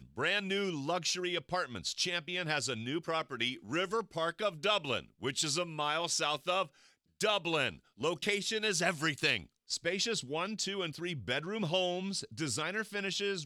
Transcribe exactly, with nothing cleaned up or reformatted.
Brand new luxury apartments. Champion has a new property, River Park of Dublin, which is a mile south of Dublin. Location is everything. Spacious one, two, and three bedroom homes, designer finishes,